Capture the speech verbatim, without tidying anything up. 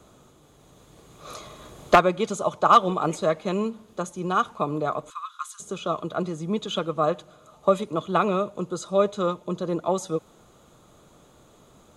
Dabei geht es auch darum anzuerkennen, dass die Nachkommen der Opfer rassistischer und antisemitischer Gewalt häufig noch lange und bis heute unter den Auswirkungen